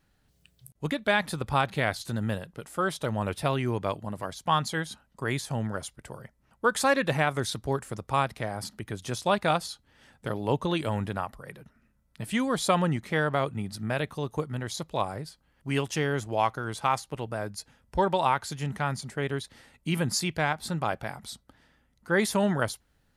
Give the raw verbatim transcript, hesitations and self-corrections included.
We'll get back to the podcast in a minute, but first I want to tell you about one of our sponsors, Grace Home Respiratory. We're excited to have their support for the podcast because just like us, they're locally owned and operated. If you or someone you care about needs medical equipment or supplies, wheelchairs, walkers, hospital beds, portable oxygen concentrators, even C PAPs and BiPAPs, Grace Home Respiratory